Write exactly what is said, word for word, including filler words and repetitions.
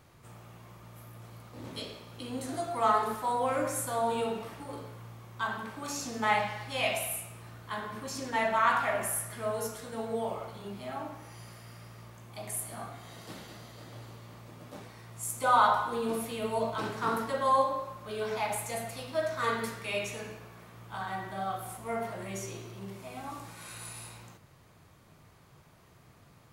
into the ground forward, so you put, I'm pushing my hips, I'm pushing my buttocks close to the wall. Inhale, exhale. Stop when you feel uncomfortable, when you have, just take your time to get uh, the full position.